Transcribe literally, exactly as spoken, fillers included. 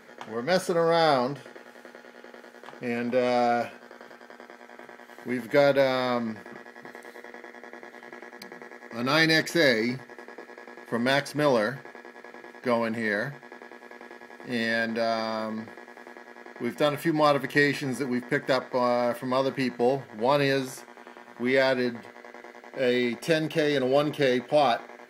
we're messing around, and uh, we've got um, a nine X A from Max Miller going here, and um, we've done a few modifications that we've picked up uh, from other people. One is we added a ten K and a one K pot